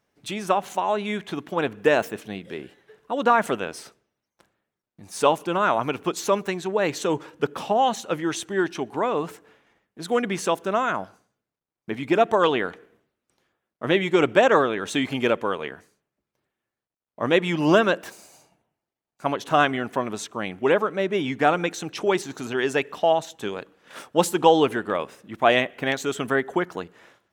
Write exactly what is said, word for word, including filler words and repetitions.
Jesus, I'll follow you to the point of death if need be. I will die for this. In self-denial, I'm going to put some things away. So the cost of your spiritual growth is going to be self-denial. Maybe you get up earlier. Or maybe you go to bed earlier so you can get up earlier. Or maybe you limit how much time you're in front of a screen. Whatever it may be, you've got to make some choices because there is a cost to it. What's the goal of your growth? You probably can answer this one very quickly.